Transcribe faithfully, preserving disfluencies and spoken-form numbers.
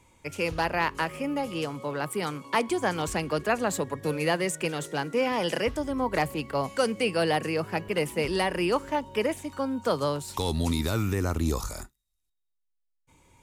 barra agenda guión población. Ayúdanos a encontrar las oportunidades que nos plantea el reto demográfico. Contigo La Rioja crece. La Rioja crece con todos. Comunidad de La Rioja.